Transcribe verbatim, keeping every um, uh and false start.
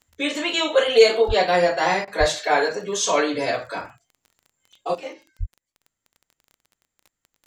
पृथ्वी के ऊपरी लेयर को क्या कहा जाता है? क्रस्ट कहा जाता है, जो सॉलिड है आपका। ओके,